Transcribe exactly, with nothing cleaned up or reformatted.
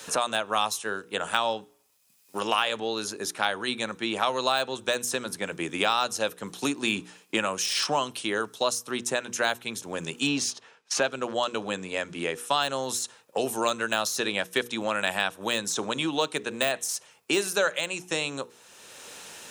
It's on that roster. You know, how reliable is, is Kyrie going to be? How reliable is Ben Simmons going to be? The odds have completely, you know, shrunk here. Plus three ten at DraftKings to win the East, seven to one to win the N B A Finals. Over-under now sitting at fifty-one and a half wins. So when you look at the Nets, is there anything